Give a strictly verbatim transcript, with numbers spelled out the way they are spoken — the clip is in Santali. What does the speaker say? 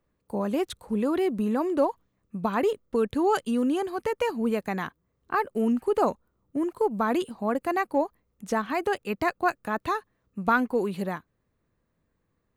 ᱠᱚᱞᱮᱡᱽ ᱠᱷᱩᱞᱟᱹᱣ ᱨᱮ ᱵᱤᱞᱚᱢ ᱫᱚ ᱵᱟᱹᱲᱤᱡ ᱯᱟᱹᱴᱷᱩᱣᱟᱹ ᱤᱭᱩᱱᱤᱭᱚᱱ ᱦᱚᱛᱮᱛᱮ ᱦᱩᱭ ᱟᱠᱟᱱᱟ ᱟᱨ ᱩᱱᱠᱩ ᱫᱚ ᱩᱱᱠᱩ ᱵᱟᱹᱲᱤᱡ ᱦᱚᱲ ᱠᱟᱱᱟ ᱠᱚ ᱡᱟᱦᱟᱸᱭ ᱫᱚ ᱮᱴᱟᱜ ᱠᱚᱣᱟᱜ ᱠᱟᱛᱷᱟ ᱵᱟᱝ ᱠᱚ ᱩᱭᱦᱟᱹᱨᱟ ᱾